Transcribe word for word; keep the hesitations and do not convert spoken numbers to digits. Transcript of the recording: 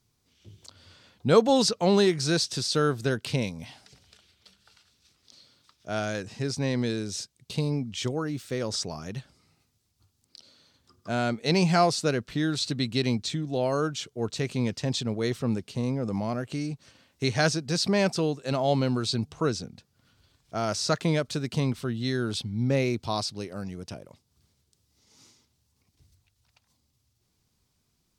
Nobles only exist to serve their king. Uh, his name is King Jory Failslide. Um, any house that appears to be getting too large or taking attention away from the king or the monarchy, he has it dismantled and all members imprisoned. Uh, sucking up to the king for years may possibly earn you a title.